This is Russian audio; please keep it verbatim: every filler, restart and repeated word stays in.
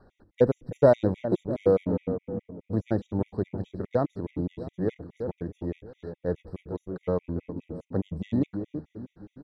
Это специально вы знаете, что мы выходим по четвергам, сегодня четверг, смотрите этот выпуск в понедельник.